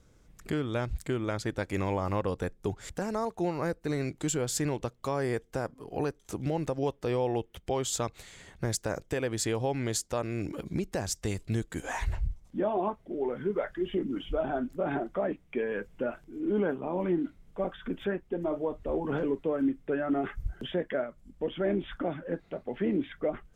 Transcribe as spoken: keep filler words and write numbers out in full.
Kyllä, kyllä, sitäkin ollaan odotettu. Tähän alkuun ajattelin kysyä sinulta, Kai, että olet monta vuotta jo ollut poissa näistä televisiohommista. Mitäs teet nykyään? Jaa, kuule, hyvä kysymys. Vähän, vähän kaikkea, että Ylellä olin kaksikymmentäseitsemän vuotta urheilutoimittajana sekä på svenska että på finska.